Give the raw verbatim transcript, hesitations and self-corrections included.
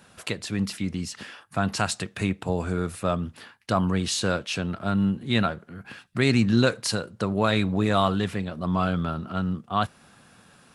get to interview these fantastic people who have um, done research and, and, you know, really looked at the way we are living at the moment. And I